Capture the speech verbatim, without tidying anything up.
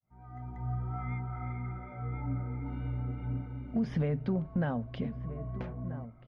U svetu nauke.